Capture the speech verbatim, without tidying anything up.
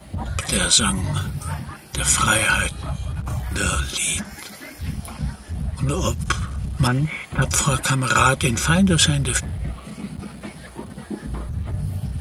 Der Sang der Freiheit, der Lied. Und ob manch tapferer Kamerad in Feindeshände